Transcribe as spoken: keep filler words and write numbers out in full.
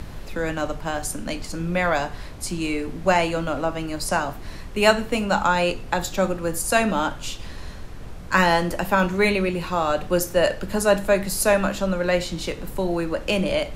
through another person. They just mirror to you where you're not loving yourself. The other thing that I have struggled with so much and I found really, really hard was that because I'd focused so much on the relationship before we were in it,